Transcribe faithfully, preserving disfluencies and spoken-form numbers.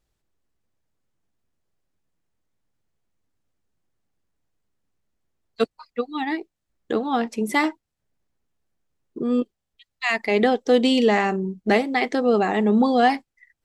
Đúng, đúng rồi đấy, đúng rồi, chính xác. Ừ, là cái đợt tôi đi là đấy, nãy tôi vừa bảo là nó mưa ấy,